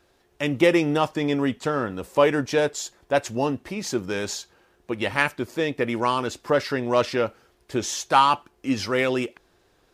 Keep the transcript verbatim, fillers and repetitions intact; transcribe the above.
and getting nothing in return. The fighter jets, that's one piece of this, but you have to think that Iran is pressuring Russia to stop Israeli